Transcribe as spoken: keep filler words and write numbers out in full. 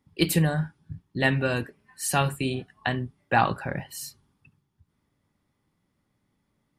Ituna, Lemberg, Southey and Balcarres.